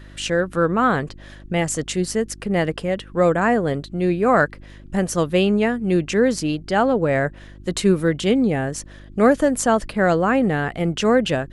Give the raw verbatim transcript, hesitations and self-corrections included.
Vermont, Massachusetts, Connecticut, Rhode Island, New York, Pennsylvania, New Jersey, Delaware, the two Virginias, North and South Carolina, and Georgia